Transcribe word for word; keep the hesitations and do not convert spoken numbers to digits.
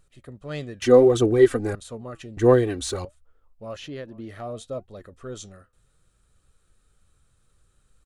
She complained that Joe was away from them so much enjoying himself, while she had to be housed up like a prisoner.